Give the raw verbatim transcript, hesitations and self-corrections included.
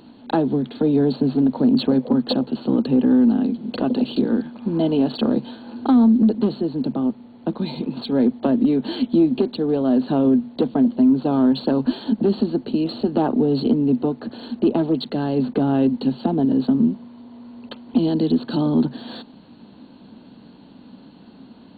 I worked for years as an Acquaintance Rape Workshop facilitator, and I got to hear many a story. Um, this isn't about acquaintance rape, but you, you get to realize how different things are. So this is a piece that was in the book, The Average Guy's Guide to Feminism, and it is called